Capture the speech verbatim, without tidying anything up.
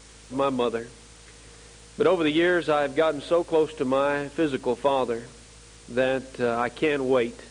my mother. But over the years, I've gotten so close to my physical father that uh, I can't wait